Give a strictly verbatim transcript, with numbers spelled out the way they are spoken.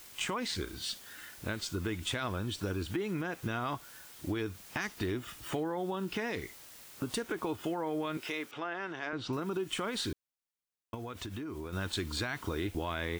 choices. That's the big challenge that is being met now with active four oh one K. The typical four oh one K plan has limited choices. Know what to do, and that's exactly why